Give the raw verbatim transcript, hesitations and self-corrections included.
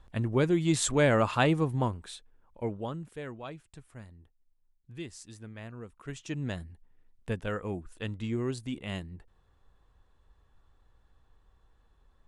And whether ye swear a hive of monks, or one fair wife to friend, this is the manner of Christian men, that their oath endures the end.